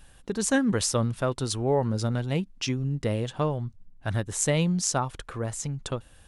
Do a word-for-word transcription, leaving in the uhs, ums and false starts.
The December sun felt as warm as on a late June day at home, and had the same soft caressing touch.